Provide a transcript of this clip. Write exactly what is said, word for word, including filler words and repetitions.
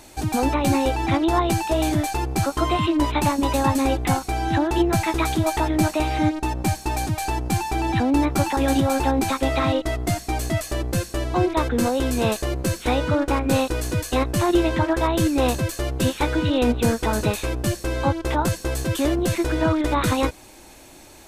問題ない、神は言っている。ここで死ぬ定めではないと、装備の仇を取るのです。そんなことよりおうどん食べたい。音楽もいいね。最高だね。やっぱりレトロがいいね。自作自演上等です。おっと、急にスクロールが流行っ